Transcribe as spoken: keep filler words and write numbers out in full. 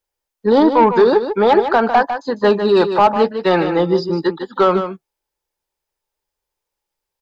Лейблды мен ВКонтактедеги пабликтин негизинде түзгөм.